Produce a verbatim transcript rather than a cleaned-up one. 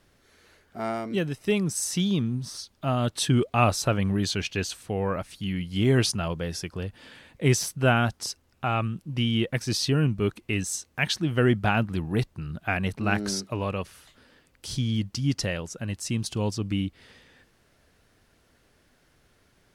Um, yeah, the thing seems uh, to us, having researched this for a few years now, basically, is that um, the Exil book is actually very badly written, and it lacks mm. a lot of key details, and it seems to also be